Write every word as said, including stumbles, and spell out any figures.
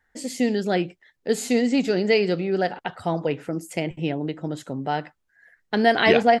as soon as like as soon as he joins A E W, like I can't wait for him to turn heel and become a scumbag. And then I yeah. was like,